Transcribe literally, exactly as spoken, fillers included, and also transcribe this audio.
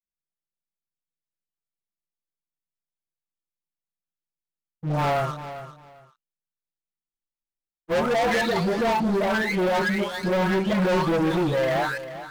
बहुत जरूरी है।